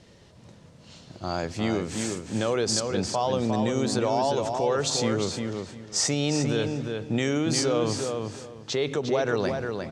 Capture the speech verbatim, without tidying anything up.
Uh, if you have, you have noticed, noticed been following, following the news, the news at all, of course, you have, you have seen, seen the news, news of, of Jacob, Jacob Wetterling. Wetterling.